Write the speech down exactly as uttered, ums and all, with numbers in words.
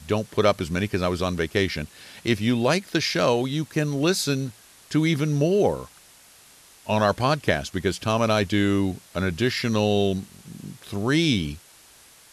don't put up as many because I was on vacation. If you like the show, you can listen to even more on our podcast because Tom and I do an additional three